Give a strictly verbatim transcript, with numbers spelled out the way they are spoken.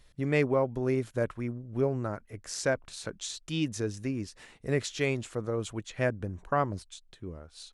You may well believe that we will not accept such steeds as these in exchange for those which had been promised to us.